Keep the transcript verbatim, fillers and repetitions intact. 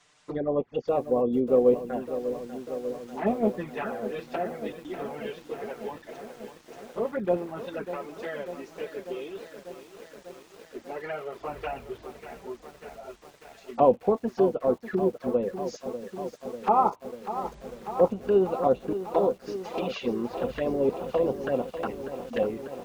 I'm gonna look this up while you go waste time. I don't think time. We're just talking with you. We're just looking at workout. Whoever doesn't listen to commentary on these types of games, it's not gonna have a fun time just looking at workout. Oh, porpoises are toothed whales. Ah! Porpoises are cetaceans, a family of Phonocephalidae.